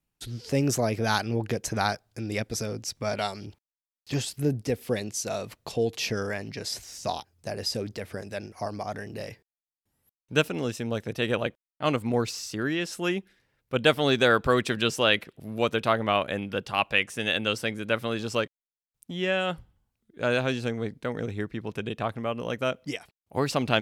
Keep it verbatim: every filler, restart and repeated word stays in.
things like that, and we'll get to that in the episodes, but um, just the difference of culture and just thought that is so different than our modern day. Definitely seem like they take it, like, I don't know if more seriously, but definitely their approach of just, like, what they're talking about and the topics and, and those things, it definitely just, like, yeah, uh, how do you think we don't really hear people today talking about it like that? Yeah. Or sometimes